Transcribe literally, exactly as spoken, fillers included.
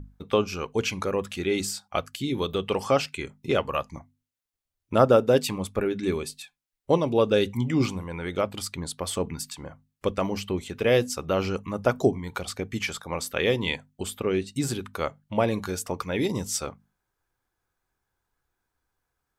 Тот же очень короткий рейс от Киева до Трухашки и обратно. Надо отдать ему справедливость. Он обладает недюжинными навигаторскими способностями, потому что ухитряется даже на таком микроскопическом расстоянии устроить изредка маленькое столкновеннице